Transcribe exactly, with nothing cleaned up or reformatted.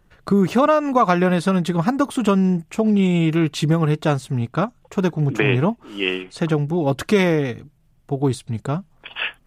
그 현안과 관련해서는 지금 한덕수 전 총리를 지명을 했지 않습니까? 초대 국무총리로. 네. 예. 새 정부 어떻게 보고 있습니까?